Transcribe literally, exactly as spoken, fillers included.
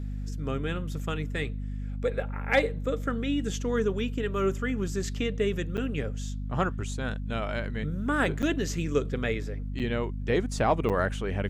Momentum's a funny thing. But I, but for me, the story of the weekend in Moto three was this kid, David Munoz. one hundred percent. No, I mean... My goodness, he looked amazing. You know, David Salvador actually had a